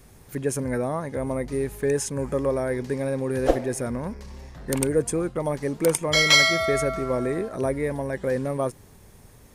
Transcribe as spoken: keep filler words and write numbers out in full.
Fit చేశాను కదా. ఇక్కడ మనకి ఫేస్ న్యూట్రల్ అలా ఎవ్రీథింగ్ అనేది మూడు అయితే ఫిట్ చేశాను. ఇక మీరు చూడొచ్చు ఇక్కడ మనకి ఎల్ ప్లేస్లో అనేది మనకి ఫేస్ అయితే ఇవ్వాలి. అలాగే మన ఇక్కడ ఎన్ఎం రాసి